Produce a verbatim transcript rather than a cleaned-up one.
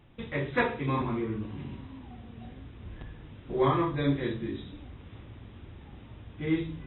except Imam Amirul Mu'minin. One of them is this. He is